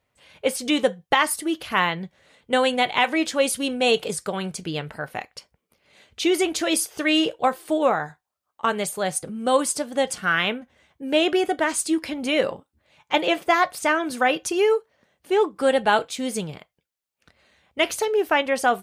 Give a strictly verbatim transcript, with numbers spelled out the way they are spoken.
is to do the best we can, knowing that every choice we make is going to be imperfect. Choosing choice three or four on this list most of the time may be the best you can do. And if that sounds right to you, feel good about choosing it. Next time you find yourself